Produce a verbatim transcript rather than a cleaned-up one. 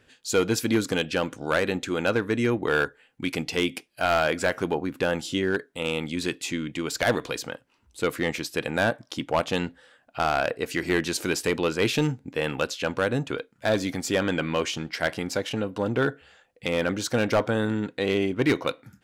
So this video is going to jump right into another video where we can take uh, exactly what we've done here and use it to do a sky replacement. So if you're interested in that, keep watching. Uh, if you're here just for the stabilization, then let's jump right into it. As you can see, I'm in the motion tracking section of Blender, and I'm just going to drop in a video clip.